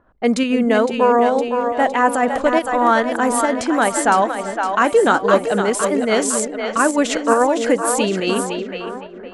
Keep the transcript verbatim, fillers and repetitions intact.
And do you know, Earl, that as I put it on, I said to myself, I do not look amiss in this. I wish Earl could see me.